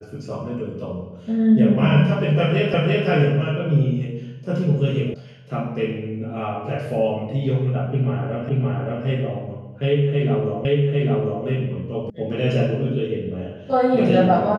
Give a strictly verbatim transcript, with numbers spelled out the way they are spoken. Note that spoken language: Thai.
ฝึกซ้อมได้โดยตรง อืออยฮ่างมากถ้าึ เป็นประเทศ ประเทศไทยอย่างมากก็มี เท่าที่ผมเคยเห็น ทำเป็น อ่า แพลตฟอร์มที่ยกระดับขึ้นมา แล้ว ขึ้นมา แล้วให้ลอง ให้ ให้เราลอง ให้ ให้เราลองเล่นเหมือน ผม ผมไม่แน่ใจว่าคุณเคยเห็นไหม เคยเปห็ระเทศอื่น นแต่แบบว่า